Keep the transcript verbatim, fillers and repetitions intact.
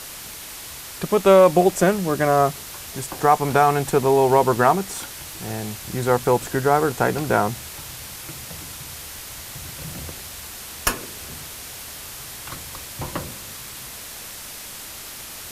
To put the bolts in, we're going to just drop them down into the little rubber grommets and use our Phillips screwdriver to tighten them down.